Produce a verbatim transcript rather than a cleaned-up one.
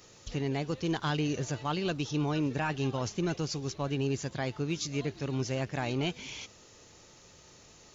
Negotin, ali zahvalila bih i mojim dragim gostima, to su gospodin Ivica Trajković, direktor Muzeja Krajine.